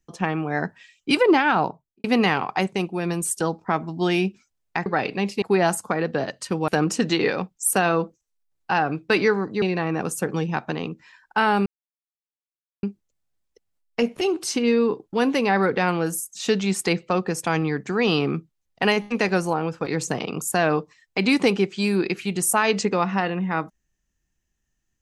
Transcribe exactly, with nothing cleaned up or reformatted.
time where even now, even now, I think women still probably act right. nineteen acquiesce quite a bit to what them to do. So, um, but you're, you're eighty-nine, that was certainly happening. Um, I think too, one thing I wrote down was, should you stay focused on your dream? And I think that goes along with what you're saying. So I do think if you, if you decide to go ahead and have